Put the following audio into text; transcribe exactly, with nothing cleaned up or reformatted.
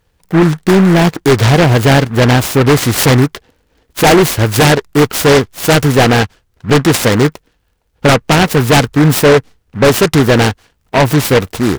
कुल तीन लाख एघार हजार जना स्वदेशी सैनिक, चालीस हजार एक सय साठी जना ब्रिटिश सैनिक र पाँच हजार तीन सय बैसठी जना अफिसर थिए।